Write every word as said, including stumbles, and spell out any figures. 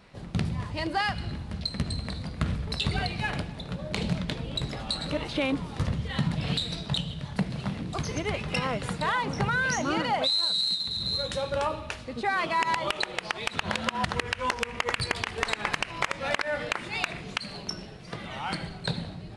Hands up. Get it, Shane. Oh, get it, guys. Guys, come on, come on get it. We're gonna jump it up. Good try, guys. Right here.